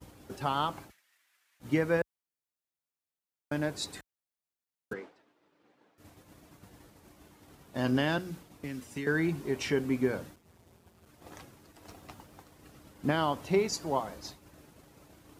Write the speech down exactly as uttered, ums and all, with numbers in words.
the top, give it minutes to create. And then, in theory, it should be good. Now, taste-wise,